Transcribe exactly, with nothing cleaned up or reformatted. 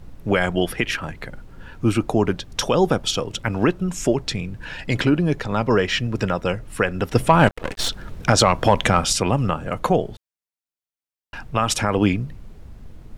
Werewolf Hitchhiker, who's recorded twelve episodes and written fourteen, including a collaboration with another friend of the fireplace, as our podcast's alumni are called. Last Halloween,